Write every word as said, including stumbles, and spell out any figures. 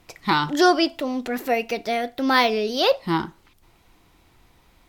हाँ. जो भी तुम प्रेफर करते हो तुम्हारे लिए. हाँ.